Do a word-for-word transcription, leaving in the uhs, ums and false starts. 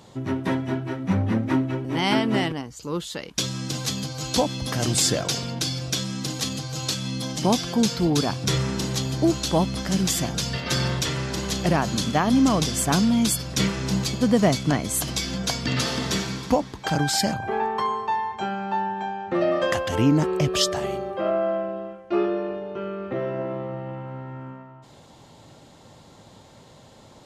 Ne, ne, ne, slušaj. Pop karusel. Pop kultura u Pop karuselu. Radnim danima od osamnaest do devetnaest. Pop karusel. Katarina Epstein.